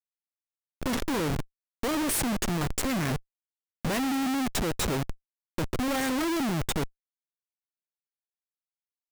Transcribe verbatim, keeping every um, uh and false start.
Kwa hiyo, wewe si mtumwa tena, bali ni mtoto. Kwa kuwa wewe ni mtoto,